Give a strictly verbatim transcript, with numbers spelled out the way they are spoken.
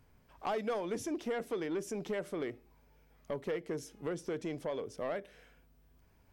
I know. Listen carefully. Listen carefully. Okay, because verse thirteen follows. All right.